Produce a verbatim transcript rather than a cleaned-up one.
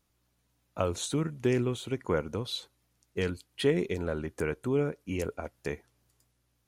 Al sur de los recuerdos, el Che en la literatura y el arte.